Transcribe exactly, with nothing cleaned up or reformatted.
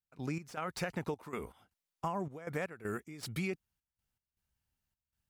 leads our technical crew. Our web editor is Beat.